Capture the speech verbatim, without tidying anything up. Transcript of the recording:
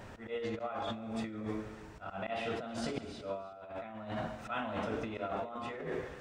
three days ago, I just moved to uh, Nashville, Tennessee, so I uh, finally, finally took the uh, plunge here.